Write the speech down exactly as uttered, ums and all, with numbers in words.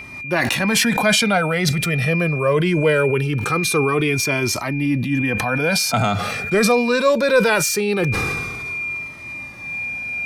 that chemistry question I raised between him and Rhodey, where when he comes to Rhodey and says, I need you to be a part of this, uh-huh. there's a little bit of that scene of